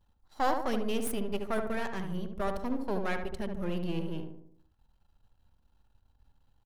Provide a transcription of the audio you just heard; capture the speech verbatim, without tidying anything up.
সসৈন্যে চীনদেশৰ পৰা আহি প্ৰথম সৌমাৰ পীঠত ভৰি দিয়েহি